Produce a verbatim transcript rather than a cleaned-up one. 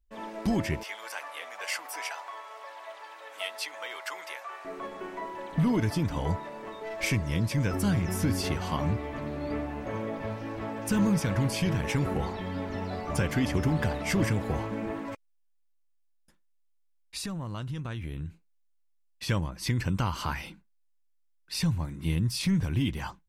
不只停留在年龄的数字上，年轻没有终点，路的尽头是年轻的再次起航。在梦想中期待生活，在追求中感受生活，向往蓝天白云，向往星辰大海，向往年轻的力量。